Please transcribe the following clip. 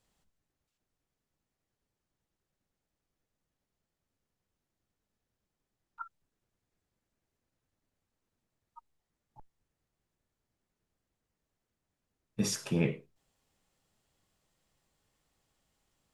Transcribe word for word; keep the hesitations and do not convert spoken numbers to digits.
Es que